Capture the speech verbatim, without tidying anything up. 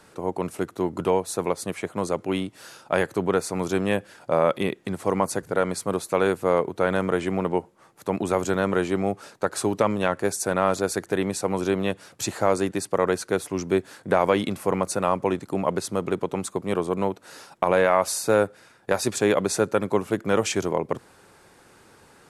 toho konfliktu, kdo se vlastně všechno zapojí a jak to bude. Samozřejmě i informace, které my jsme dostali v utajeném režimu nebo v tom uzavřeném režimu, tak jsou tam nějaké scénáře, se kterými samozřejmě přicházejí ty zpravodajské služby, dávají informace nám, politikům, aby jsme byli potom schopni rozhodnout, ale já se, já si přeji, aby se ten konflikt nerozšiřoval.